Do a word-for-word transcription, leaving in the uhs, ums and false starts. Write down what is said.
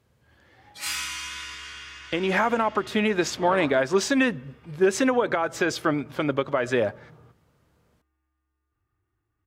And you have an opportunity this morning, guys. Listen to, listen to what God says from, from the book of Isaiah.